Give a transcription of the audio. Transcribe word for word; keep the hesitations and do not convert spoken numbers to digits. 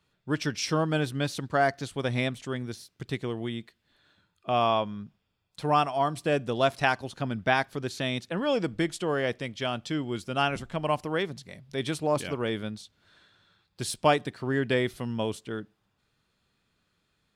Richard Sherman has missed some practice with a hamstring this particular week. Um, Teron Armstead, the left tackle's coming back for the Saints. And really the big story, I think, John, too, was the Niners were coming off the Ravens game. They just lost yeah. to the Ravens, despite the career day from Mostert.